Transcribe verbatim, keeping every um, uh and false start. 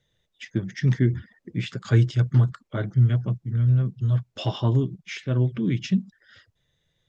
Çünkü, çünkü işte kayıt yapmak, albüm yapmak bilmem ne bunlar pahalı işler olduğu için